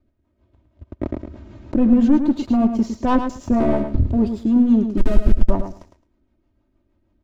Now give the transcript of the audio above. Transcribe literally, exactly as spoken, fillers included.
Промежуточная аттестация по химии девятый класс.